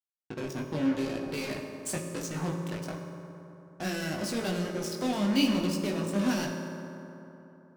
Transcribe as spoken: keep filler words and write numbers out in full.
recension, det, det sätter sig hårt liksom. Uh, och så gjorde han en liten spaning och då skrev han så här.